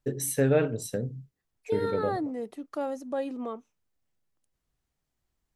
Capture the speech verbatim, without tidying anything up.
E, Sever misin çörük adam? Yani Türk kahvesi bayılmam.